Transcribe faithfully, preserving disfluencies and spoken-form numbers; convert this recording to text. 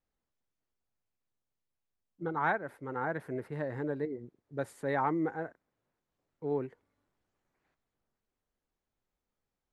ما انا عارف ما انا عارف ان فيها اهانة ليا، بس يا عم أ- قول.